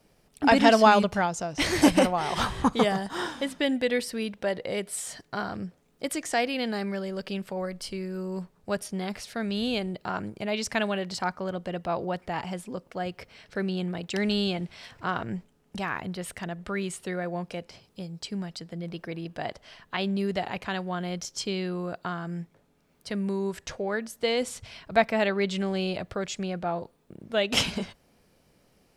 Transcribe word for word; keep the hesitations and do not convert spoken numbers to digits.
I've had a while to process. I've had a while. Yeah, it's been bittersweet, but it's um, it's exciting, and I'm really looking forward to what's next for me. And um, and I just kind of wanted to talk a little bit about what that has looked like for me in my journey, and um, yeah, and just kind of breeze through. I won't get in too much of the nitty gritty, but I knew that I kind of wanted to um, to move towards this. Becca had originally approached me about like.